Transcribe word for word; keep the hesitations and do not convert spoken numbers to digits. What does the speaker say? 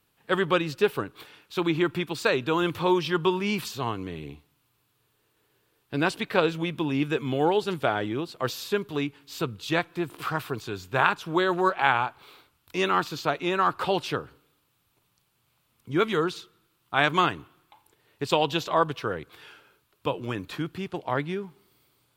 Everybody's different. So we hear people say, don't impose your beliefs on me. And that's because we believe that morals and values are simply subjective preferences. That's where we're at in our society, in our culture. You have yours, I have mine. It's all just arbitrary. But when two people argue,